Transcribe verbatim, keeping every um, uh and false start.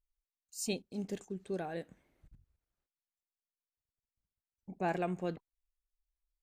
Sì, interculturale. Parla un po' di...